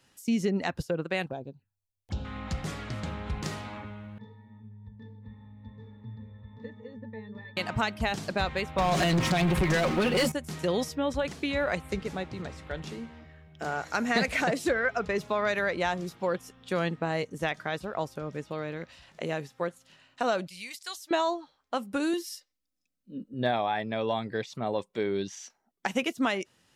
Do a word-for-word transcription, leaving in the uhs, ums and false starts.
season episode of The Bandwagon. This is The Bandwagon, a podcast about baseball and trying to figure out what it is that still smells like beer. I think it might be my scrunchie. Uh, I'm Hannah Kaiser, a baseball writer at Yahoo Sports, joined by Zach Kreiser, also a baseball writer at Yahoo Sports. Hello, do you still smell of booze? No, I no longer smell of booze. I think it's my